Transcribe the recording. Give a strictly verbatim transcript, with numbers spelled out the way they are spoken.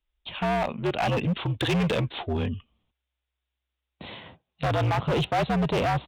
ja, wird eine Impfung dringend empfohlen. Ja, dann mache ich weiter mit der ersten